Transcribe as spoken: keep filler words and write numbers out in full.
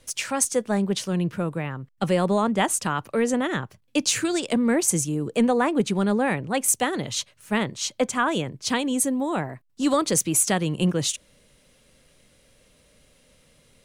trusted language learning program, available on desktop or as an app. It truly immerses you in the language you want to learn, like Spanish, French, Italian, Chinese, and more. You won't just be studying English.